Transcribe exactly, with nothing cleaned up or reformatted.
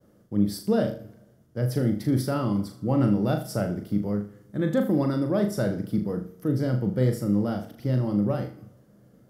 When you split, that's hearing two sounds, one on the left side of the keyboard and a different one on the right side of the keyboard. For example, bass on the left, piano on the right.